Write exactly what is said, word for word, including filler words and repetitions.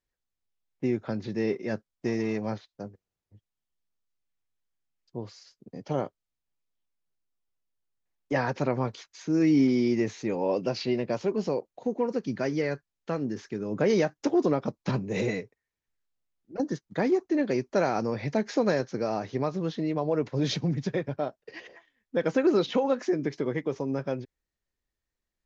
っていう感じでやってましたね。そうっすね。ただ、いやー、ただまあきついですよ。だし、なんかそれこそ高校の時外野やったんですけど、外野やったことなかったんで、なんて、外野ってなんか言ったら、あの、下手くそなやつが暇つぶしに守るポジションみたいな、なんかそれこそ小学生の時とか結構そんな感じ